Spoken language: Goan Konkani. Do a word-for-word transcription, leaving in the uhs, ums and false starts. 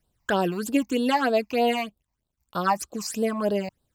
कालूच घेतिल्ले हांवें केळे. आज कुसले मरे.